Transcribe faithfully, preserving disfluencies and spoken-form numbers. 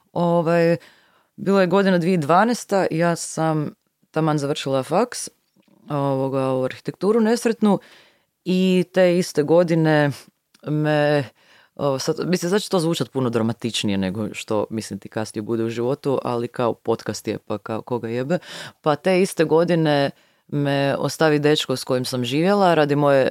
Ovaj, bilo je godina dvije tisuće dvanaesta i ja sam taman završila faks ovoga, u arhitekturu nesretnu i te iste godine me... O, sad, mislim, sad će to zvučati puno dramatičnije nego što, mislim, ti kasnije bude u životu, ali kao podcast je, pa kao koga jebe. Pa te iste godine me ostavi dečko s kojim sam živjela radi moje